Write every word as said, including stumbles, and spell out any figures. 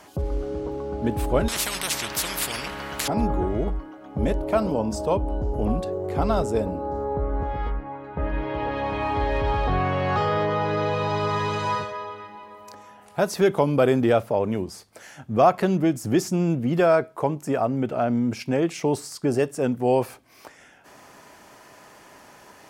Mit freundlicher Unterstützung von Cango, Medcan OneStop und Canazen. Herzlich willkommen bei den D H V News. Wacken will's wissen, wieder kommt sie an mit einem Schnellschussgesetzentwurf.